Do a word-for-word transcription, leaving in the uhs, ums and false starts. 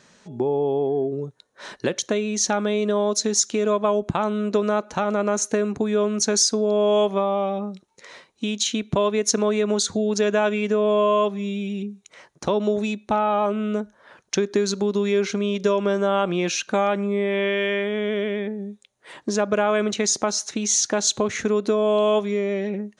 Lecz tej samej nocy skierował Pan do Natana następujące słowa. Idź i powiedz mojemu słudze Dawidowi, to mówi Pan, czy ty zbudujesz mi dom na mieszkanie? Zabrałem cię z pastwiska spośród owiec,